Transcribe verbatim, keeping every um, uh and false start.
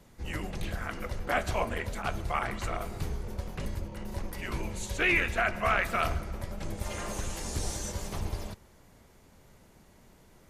You can bet on it, Advisor. You'll see it, Advisor.